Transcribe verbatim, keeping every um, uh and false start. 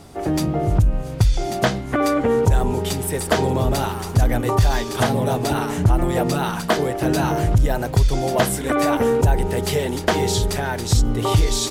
何も気にせずこのまま眺めたいパノラマ、あの山越えたら嫌なことも忘れた、投げた池に石たりして必死